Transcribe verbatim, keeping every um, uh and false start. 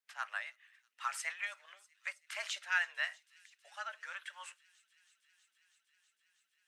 tarlayı. Parselliyor bunu ve tel çit halinde o kadar görüntü bozuk